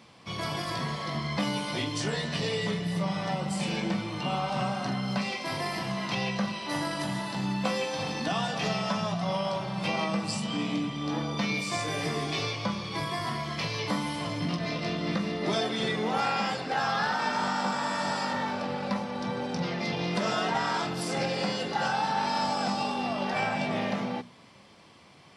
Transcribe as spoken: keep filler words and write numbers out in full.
Been drinking far too much. Neither of us need to say where you are now. Collapsing love.